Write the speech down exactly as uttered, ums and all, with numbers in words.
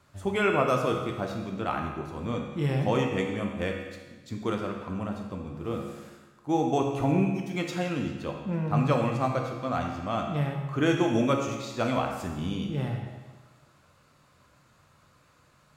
소개를 받아서 이렇게 가신 분들 아니고서는 예. 거의 백이면 백 증권회사를 방문하셨던 분들은 그 뭐 경우 중에 차이는 있죠. 음. 당장 오늘 상한가 칠 건 아니지만 예. 그래도 뭔가 주식시장에 왔으니 예.